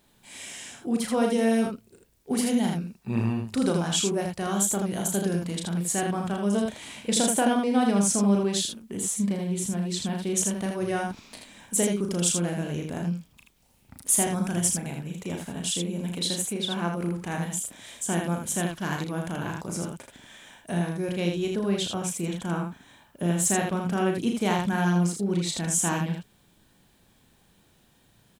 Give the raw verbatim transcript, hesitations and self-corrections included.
Úgyhogy, úgyhogy nem. Uh-huh. Tudomásul vette azt, ami, azt a döntést, amit Szerbantra hozott, és aztán ami nagyon szomorú, és szintén egy viszonylag ismert részlete, hogy a, az egyik utolsó levelében Szerbantal ezt megemlíti a feleségének, és ezt és a háború után ezt Szerb Klárival találkozott Görgei Guido, és azt írta Szerbantal, hogy itt járt nálam az Úristen szárnya